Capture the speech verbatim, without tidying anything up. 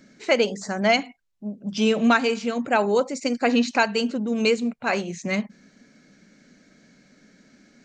diferença, né? De uma região para outra, sendo que a gente está dentro do mesmo país, né?